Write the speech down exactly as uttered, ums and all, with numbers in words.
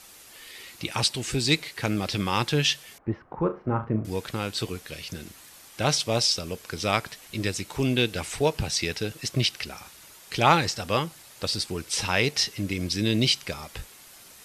Die Astrophysik kann mathematisch bis kurz nach dem Urknall zurückrechnen. Das, was, salopp gesagt, in der Sekunde davor passierte, ist nicht klar. Klar ist aber, dass es wohl Zeit in dem Sinne nicht gab.